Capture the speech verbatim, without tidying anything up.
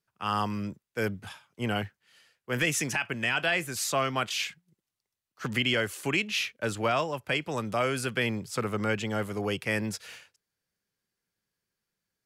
Um, the you know, when these things happen nowadays, there's so much video footage as well of people, and those have been sort of emerging over the weekends.